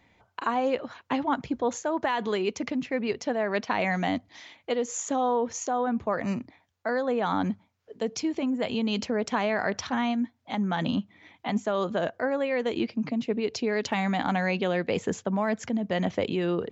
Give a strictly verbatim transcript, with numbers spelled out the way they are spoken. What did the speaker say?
I I want people so badly to contribute to their retirement. It is so, so important early on. The two things that you need to retire are time and money. And so the earlier that you can contribute to your retirement on a regular basis, the more it's going to benefit you